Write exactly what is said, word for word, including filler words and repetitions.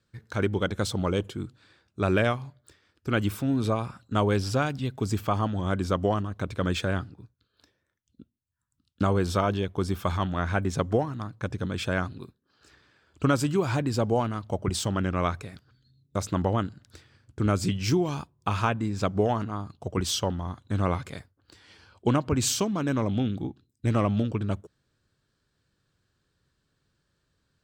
Karibu katika somo letu la leo. Tunajifunza nawezaje kuzifahamu ahadi za Bwana katika maisha yangu. Nawezaje kuzifahamu ahadi za Bwana katika maisha yangu. Tunazijua ahadi za Bwana kwa kulisoma neno lake. That's number one. Tunazijua ahadi za Bwana kwa kulisoma neno lake. Unapolisoma neno la Mungu, neno la Mungu linaku